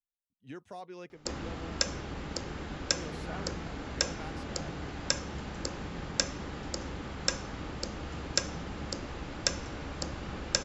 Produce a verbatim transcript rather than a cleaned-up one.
you're probably like a mid-level salary.